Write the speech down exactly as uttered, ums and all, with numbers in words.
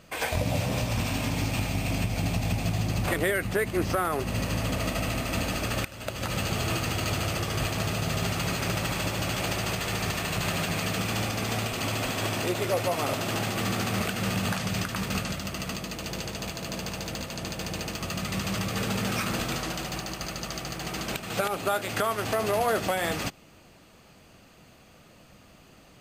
You can hear a ticking sound. Easy go, come out. Sounds like it coming from the oil pan.